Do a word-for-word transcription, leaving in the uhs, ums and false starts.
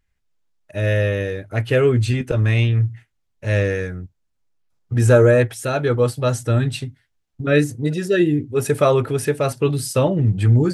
É, a Karol G também, é, Bizarrap, sabe? Eu gosto bastante. Mas me diz aí, você falou que você faz produção de música?